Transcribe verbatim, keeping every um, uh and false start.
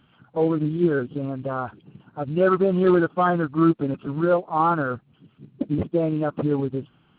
over the years. And uh, I've never been here with a finer group, and it's a real honor to be standing up here with this